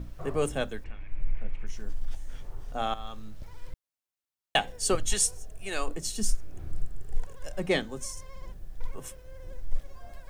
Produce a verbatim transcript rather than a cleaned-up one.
They both have their time, that's for sure. Um, yeah, so just, you know, it's just, again, let's,